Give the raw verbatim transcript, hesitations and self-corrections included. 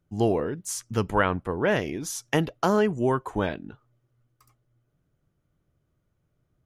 Lords, the Brown Berets, and I Wore Quen.